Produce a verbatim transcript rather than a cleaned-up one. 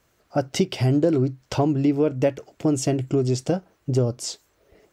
A thick handle with thumb lever that opens and closes the jaws.